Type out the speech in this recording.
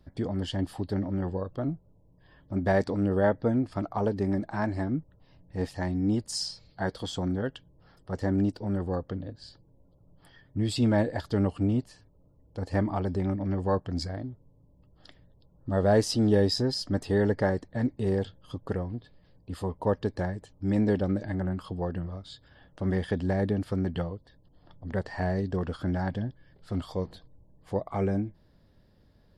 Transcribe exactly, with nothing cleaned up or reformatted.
heb je onder zijn voeten onderworpen. Want bij het onderwerpen van alle dingen aan hem heeft hij niets uitgezonderd wat hem niet onderworpen is. Nu zien wij echter nog niet dat hem alle dingen onderworpen zijn. Maar wij zien Jezus met heerlijkheid en eer gekroond, die voor korte tijd minder dan de engelen geworden was, vanwege het lijden van de dood, omdat hij door de genade van God voor allen